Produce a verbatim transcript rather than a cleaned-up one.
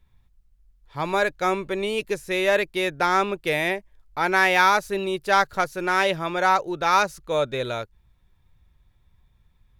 हमर कम्पनीक शेयर के दामकेँ अनायास नीचाँ खसनाय हमरा उदास कऽ देलक।